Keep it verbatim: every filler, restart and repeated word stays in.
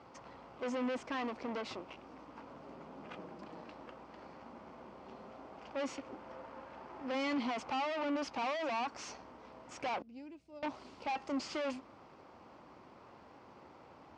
is in this kind of condition. This van has power windows, power locks. It's got beautiful captain's chairs